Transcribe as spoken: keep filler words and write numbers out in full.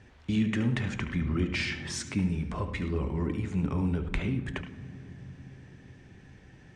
You don't have to be rich, skinny, popular, or even own a cape to